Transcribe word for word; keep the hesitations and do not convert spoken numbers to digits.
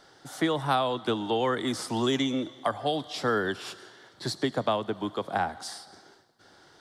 feel how the Lord is leading our whole church to speak about the book of Acts.